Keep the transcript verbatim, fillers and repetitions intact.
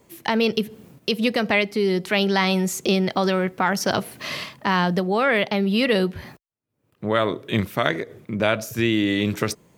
I mean, if if you compare it to train lines in other parts of uh, the world and Europe. Well, in fact, that's the interest.